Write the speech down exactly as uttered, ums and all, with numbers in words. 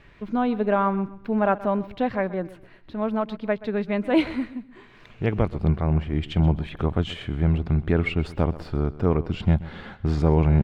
No i wygrałam półmaraton w Czechach, więc czy można oczekiwać czegoś więcej? Jak bardzo ten plan musieliście modyfikować? Wiem, że ten pierwszy start teoretycznie z założeń